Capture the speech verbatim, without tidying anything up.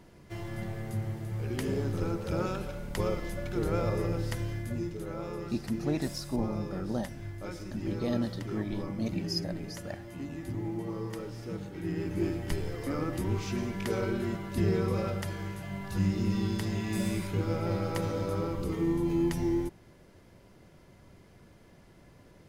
He completed school in Berlin and began a degree in media studies there.